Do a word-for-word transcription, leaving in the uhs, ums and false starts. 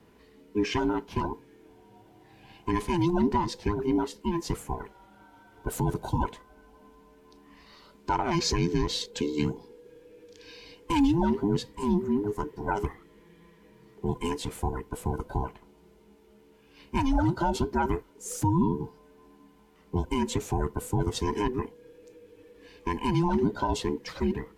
You shall not kill. And if anyone does kill, he must answer for it before the court. But I say this to you. Anyone who is angry with a brother will answer for it before the court. Anyone who calls a brother fool will answer for it before the Sanhedrin. And anyone who calls him traitor